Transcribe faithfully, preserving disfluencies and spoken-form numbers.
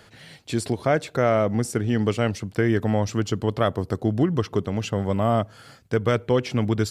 Чи слухачка, ми з Сергієм бажаємо, щоб ти якомога швидше потрапив в таку бульбашку, тому що вона тебе точно буде